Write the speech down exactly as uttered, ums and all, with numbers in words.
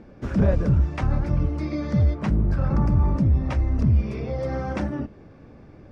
Feather.